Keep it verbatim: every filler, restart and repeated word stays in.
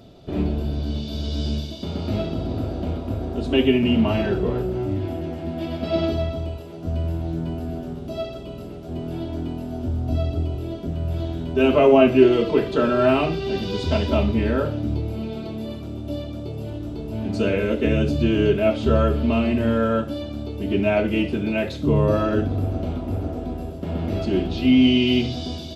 Let's make it an E minor chord. Then if I want to do a quick turnaround, I can just kind of come here and say, okay, let's do an F sharp minor. We can navigate to the next chord, to a G.